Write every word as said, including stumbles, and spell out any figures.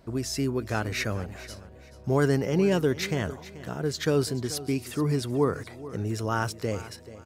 we see what God is showing us. More than any other channel, God has chosen to speak through His Word in these last days.